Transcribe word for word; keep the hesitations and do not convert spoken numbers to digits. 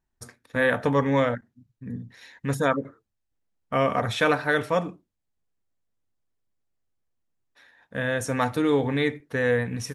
فيعتبر ان هو مثلا اه ارشح لك حاجه الفضل. آه سمعت له اغنيه آه نسيت